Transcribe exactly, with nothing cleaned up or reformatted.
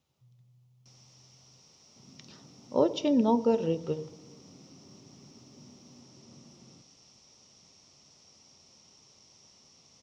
Очень много рыбы.